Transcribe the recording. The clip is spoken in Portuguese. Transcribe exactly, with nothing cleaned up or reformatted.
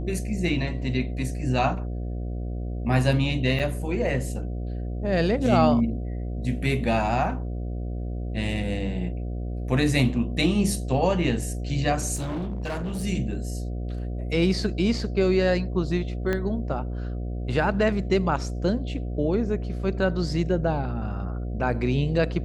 pesquisei, né? Teria que pesquisar, mas a minha ideia foi essa, É legal. de, de pegar, é, por exemplo, tem histórias que já são traduzidas. É isso, isso que eu ia inclusive te perguntar. Já deve ter bastante coisa que foi traduzida da, da gringa aqui